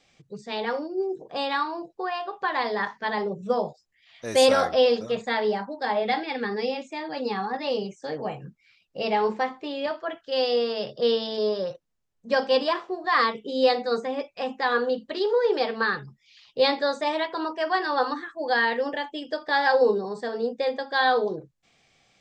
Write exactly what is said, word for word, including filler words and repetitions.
O sea, era un, era un juego para la, para los dos. Pero el que Exacto. sabía jugar era mi hermano y él se adueñaba de eso y bueno, era un fastidio porque eh, yo quería jugar y entonces estaban mi primo y mi hermano. Y entonces era como que, bueno, vamos a jugar un ratito cada uno, o sea, un intento cada uno.